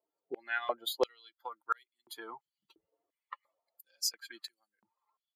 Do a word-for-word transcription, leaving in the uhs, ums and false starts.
will now just literally plug right into the S X V two hundred.